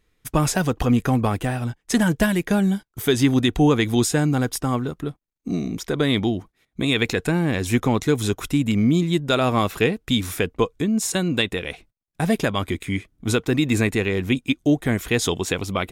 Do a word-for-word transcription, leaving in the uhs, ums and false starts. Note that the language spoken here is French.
Vous pensez à votre premier compte bancaire, là. Tu sais, dans le temps à l'école, là, vous faisiez vos dépôts avec vos scènes dans la petite enveloppe, là. Hum, c'était bien beau. Mais avec le temps, ce vieux compte-là vous a coûté des milliers de dollars en frais, puis vous ne faites pas une scène d'intérêt. Avec la Banque Q, vous obtenez des intérêts élevés et aucun frais sur vos services bancaires.